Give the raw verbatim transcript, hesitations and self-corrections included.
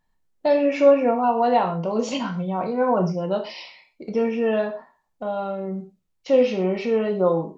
但是说实话，我两个都想要，因为我觉得，就是，嗯，确实是有